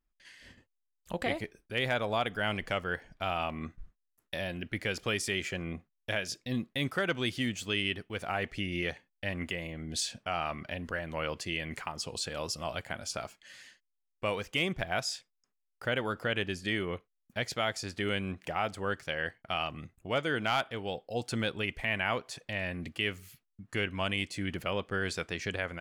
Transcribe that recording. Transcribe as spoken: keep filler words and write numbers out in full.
Okay. They had a lot of ground to cover. Um, and because PlayStation has an incredibly huge lead with I P and games um, and brand loyalty and console sales and all that kind of stuff. But with Game Pass, credit where credit is due, Xbox is doing God's work there. Um, whether or not it will ultimately pan out and give good money to developers that they should have in